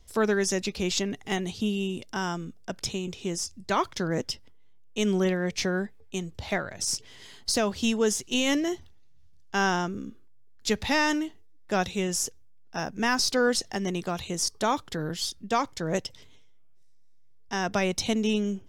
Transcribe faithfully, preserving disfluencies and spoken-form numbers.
further his education, and he um, obtained his doctorate in literature in Paris. So he was in um, Japan, got his uh, master's, and then he got his doctor's doctorate uh, by attending